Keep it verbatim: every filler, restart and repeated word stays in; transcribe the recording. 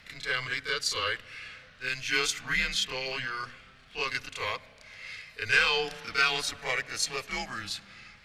contaminate that site, then just reinstall your plug at the top. And now the balance of product that's left over is